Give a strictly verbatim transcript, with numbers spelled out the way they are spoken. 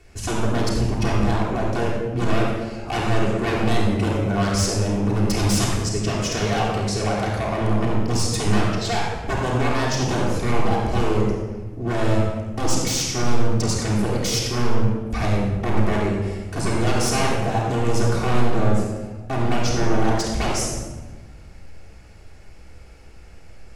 thing that makes people jump out, like the, you know, I've heard of great men getting nice and then within ten seconds they jump straight out gigs. They're like, I can't, I'm not, this is too much. Yeah. But they're not actually going through that period where there's extreme discomfort, extreme pain on the body. Because on the other side of that, there is a kind of a much more relaxed place.